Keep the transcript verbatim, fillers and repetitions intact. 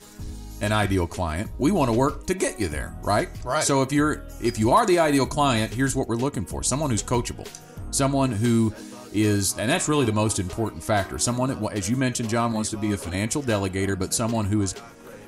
an ideal client, we want to work to get you there, right? Right. So if you're if you are the ideal client, here's what we're looking for: someone who's coachable, someone who is, and that's really the most important factor. Someone that, as you mentioned, John, wants to be a financial delegator, but someone who is